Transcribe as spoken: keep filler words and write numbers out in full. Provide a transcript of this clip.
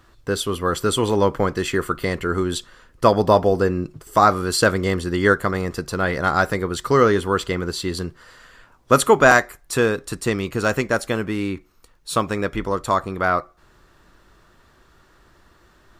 This was worse. This was a low point this year for Kanter, who's double-doubled in five of his seven games of the year coming into tonight, and I think it was clearly his worst game of the season. Let's go back to, to Timmy, because I think that's going to be something that people are talking about.